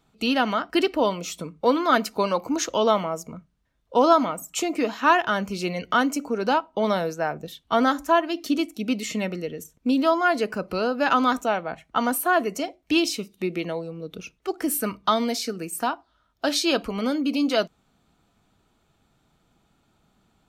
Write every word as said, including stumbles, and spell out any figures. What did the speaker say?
Değil ama grip olmuştum. Onun antikorunu okumuş olamaz mı? Olamaz. Çünkü her antijenin antikoru da ona özeldir. Anahtar ve kilit gibi düşünebiliriz. Milyonlarca kapı ve anahtar var ama sadece bir çift birbirine uyumludur. Bu kısım anlaşıldıysa aşı yapımının birinci adı